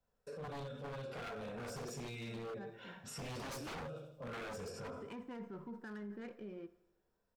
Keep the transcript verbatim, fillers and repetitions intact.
Por, por el cable, no sé si, si es esto o no es esto. Es eso, justamente. Eh,